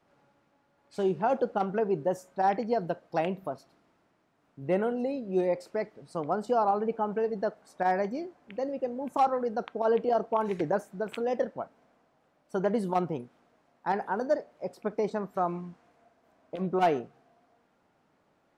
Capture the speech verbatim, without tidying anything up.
So you have to comply with the strategy of the client first. Then only you expect. So once you are already compliant with the strategy, then we can move forward with the quality or quantity. That's that's the later part. So that is one thing. And another expectation from employee.